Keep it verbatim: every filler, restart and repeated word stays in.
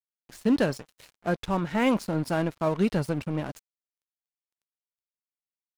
hinter sich. Äh, Tom Hanks und seine Frau Rita sind schon mehr als